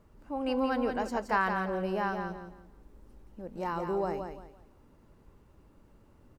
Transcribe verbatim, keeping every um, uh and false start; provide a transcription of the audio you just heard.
พรุ่งนี้มันหยุดราชการนานหรือยังหยุดยาวด้วย